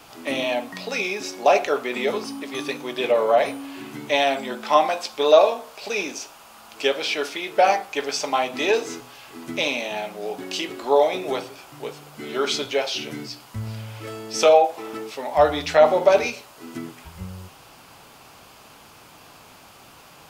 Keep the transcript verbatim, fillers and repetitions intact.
And please like our videos if you think we did all right. And your comments below, please give us your feedback, give us some ideas, and we'll keep growing with, with your suggestions. So, from R V Travel Buddy,